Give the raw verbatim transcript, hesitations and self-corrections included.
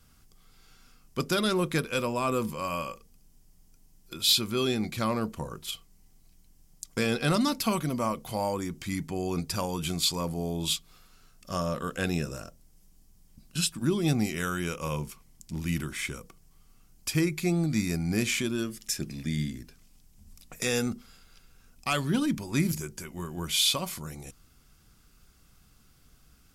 But then I look at, at a lot of uh, civilian counterparts, and, and I'm not talking about quality of people, intelligence levels, uh, or any of that. Just really in the area of leadership, taking the initiative to lead. And I really believe that, that we're, we're suffering